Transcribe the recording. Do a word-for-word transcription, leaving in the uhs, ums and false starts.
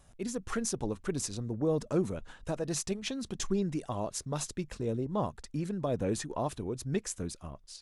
It is a principle of criticism the world over that the distinctions between the arts must be clearly marked, even by those who afterwards mix those arts.